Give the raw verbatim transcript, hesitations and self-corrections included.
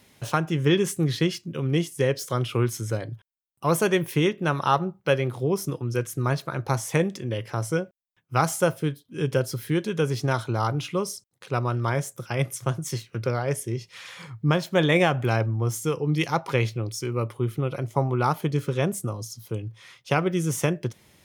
Er fand die wildesten Geschichten, um nicht selbst dran schuld zu sein. Außerdem fehlten am Abend bei den großen Umsätzen manchmal ein paar Cent in der Kasse, was dafür, äh, dazu führte, dass ich nach Ladenschluss, Klammern meist dreiundzwanzig Uhr dreißig, manchmal länger bleiben musste, um die Abrechnung zu überprüfen und ein Formular für Differenzen auszufüllen. Ich habe diese Cent